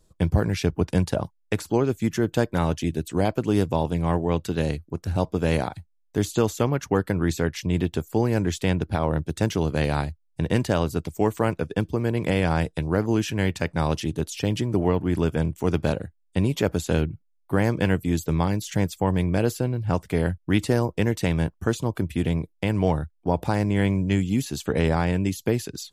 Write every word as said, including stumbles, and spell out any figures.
in partnership with Intel. Explore the future of technology that's rapidly evolving our world today with the help of A I. There's still so much work and research needed to fully understand the power and potential of A I, and Intel is at the forefront of implementing A I and revolutionary technology that's changing the world we live in for the better. In each episode, Graham interviews the minds transforming medicine and healthcare, retail, entertainment, personal computing, and more, while pioneering new uses for A I in these spaces.